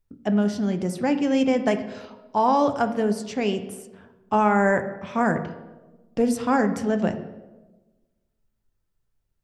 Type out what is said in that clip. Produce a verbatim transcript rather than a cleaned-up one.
emotionally dysregulated. Like all of those traits are hard. They're just hard to live with.